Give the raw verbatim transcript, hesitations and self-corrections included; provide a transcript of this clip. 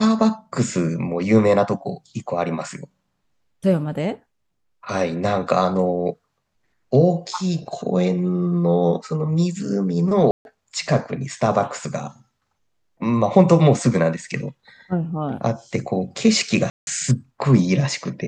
ターバックスも有名なとこ一個ありますよ。富山で。はい。なんかあの、大きい公園のその湖の近くにスターバックスが、まあ本当もうすぐなんですけど、はいはい。あって、こう景色がすっごいいいらしくて、